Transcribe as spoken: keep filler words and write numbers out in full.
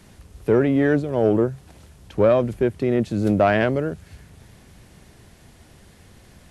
thirty years and older, twelve to fifteen inches in diameter.